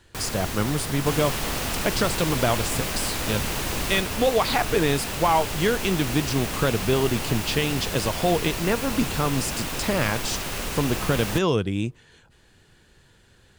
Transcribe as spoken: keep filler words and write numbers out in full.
staff members, people go, I trust them about a six. Yeah. And what will happen is, while your individual credibility can change as a whole, it never becomes detached from the credibility